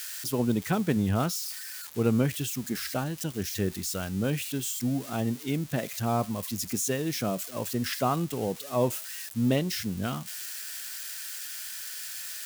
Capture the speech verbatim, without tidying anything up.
warum du eine Company hast? Oder möchtest du gestalterisch tätig sein? Möchtest du einen Impact haben auf diese Gesellschaft, auf den Standort, auf Menschen? Ja?